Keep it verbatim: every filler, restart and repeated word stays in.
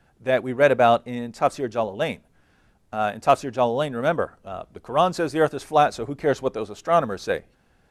that we read about in Tafsir Jalalain. Uh, in Tafsir Jalalain, remember, uh, the Quran says the earth is flat, so who cares what those astronomers say?